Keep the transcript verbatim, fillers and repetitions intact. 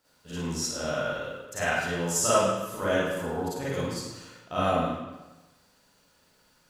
Legends uh, Tactical sub-thread for World's Pick'ems. Um,